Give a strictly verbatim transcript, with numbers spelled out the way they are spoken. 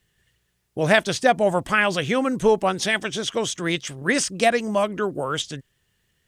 will have to step over piles of human poop on San Francisco streets, risk getting mugged or worse,